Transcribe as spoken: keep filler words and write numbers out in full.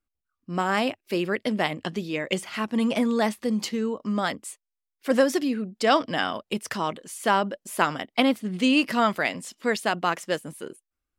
My favorite event of the year is happening in less than two months. For those of you who don't know, it's called Sub Summit, and it's the conference for sub box businesses.